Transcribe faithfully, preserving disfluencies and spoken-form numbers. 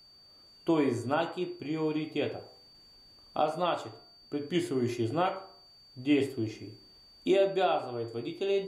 то есть знаки приоритета. А значит, предписывающий знак действующий и обязывает водителя